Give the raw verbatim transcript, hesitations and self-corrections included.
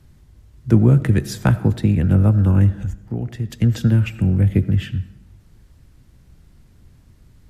The work of its faculty and alumni have brought it international recognition.